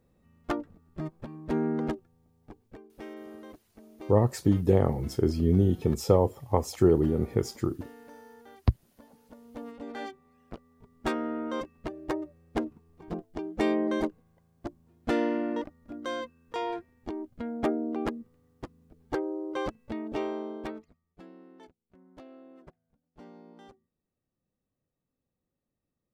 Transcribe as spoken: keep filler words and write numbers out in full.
Roxby Downs is unique in South Australian history.